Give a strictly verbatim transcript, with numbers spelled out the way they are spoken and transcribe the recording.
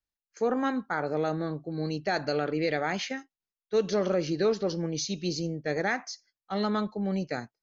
Formen part de la Mancomunitat de la Ribera Baixa tots els regidors dels municipis integrats en la Mancomunitat.